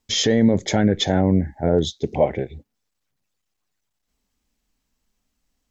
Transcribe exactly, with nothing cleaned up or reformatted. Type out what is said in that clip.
shame of Chinatown has departed.